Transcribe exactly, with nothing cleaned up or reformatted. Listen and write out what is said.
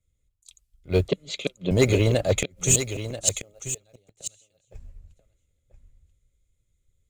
Le Tennis Club de Mégrine accueille plusieurs nations internationales.